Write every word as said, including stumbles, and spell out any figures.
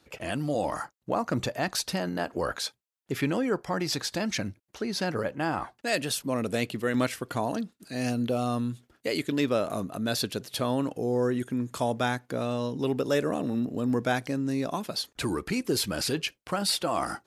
and more. Welcome to X ten Networks. If you know your party's extension, please enter it now. Yeah, I just wanted to thank you very much for calling. And um, yeah, you can leave a, a message at the tone, or you can call back a little bit later on when, when we're back in the office. To repeat this message, press star.